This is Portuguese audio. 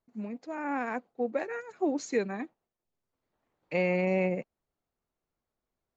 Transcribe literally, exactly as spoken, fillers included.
muito a, a Cuba era a Rússia, né? É,